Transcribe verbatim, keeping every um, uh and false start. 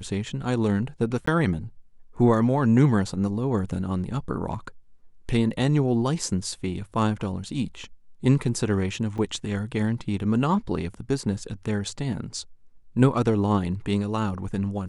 conversation, I learned that the ferrymen, who are more numerous on the lower than on the upper rock, pay an annual license fee of five dollars each, in consideration of which they are guaranteed a monopoly of the business at their stands, no other line being allowed within one